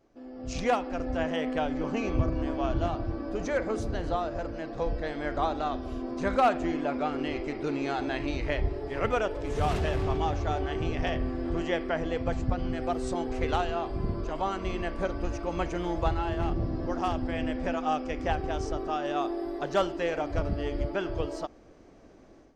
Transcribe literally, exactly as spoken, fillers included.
जिया करता है क्या यूं ही मरने वाला, तुझे हुस्न ज़ाहिर ने धोखे में डाला। जगह जी लगाने की दुनिया नहीं है, इबरत की जा है तमाशा नहीं है। तुझे पहले बचपन ने बरसों खिलाया, जवानी ने फिर तुझको मजनू बनाया, बुढ़ापे ने फिर आके क्या क्या सताया। अजल तेरा कर देगी बिल्कुल सा